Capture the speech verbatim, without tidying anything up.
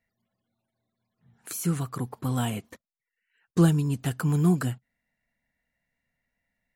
Все вокруг пылает. Пламени так много.